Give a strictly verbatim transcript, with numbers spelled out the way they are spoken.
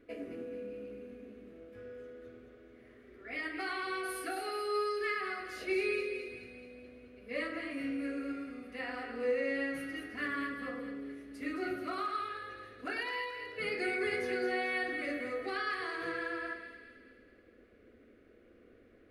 Grandma sold out cheap, and they moved out west of Pineville to a farm where the bigger, richer land river wide.